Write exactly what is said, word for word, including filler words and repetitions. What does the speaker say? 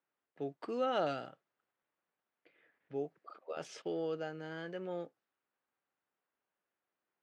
僕は僕はそうだな、でも